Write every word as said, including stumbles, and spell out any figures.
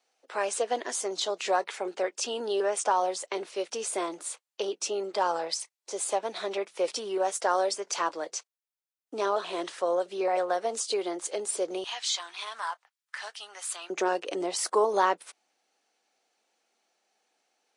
Price of an essential drug from thirteen U S dollars and fifty cents, eighteen dollars, to seven hundred fifty U S dollars a tablet. Now a handful of year eleven students in Sydney have shown him up, cooking the same drug in their school lab.